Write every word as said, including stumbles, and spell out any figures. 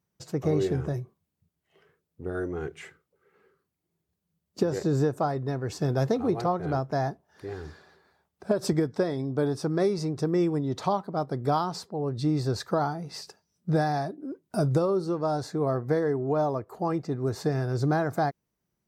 justification oh, yeah. thing. Very much. Just yeah. as if I'd never sinned. I think I we like talked that. about that. Yeah. That's a good thing, but it's amazing to me when you talk about the gospel of Jesus Christ that uh, those of us who are very well acquainted with sin, as a matter of fact,